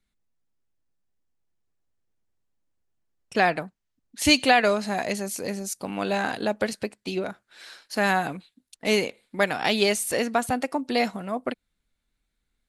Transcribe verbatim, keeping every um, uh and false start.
Claro. Sí, claro, o sea, esa es, esa es como la, la perspectiva. O sea, eh, bueno, ahí es, es bastante complejo, ¿no?